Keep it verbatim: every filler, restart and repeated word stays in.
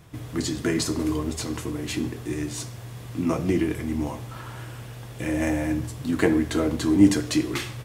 which is based on the Lord's transformation, is not needed anymore. And you can return to a neater theory.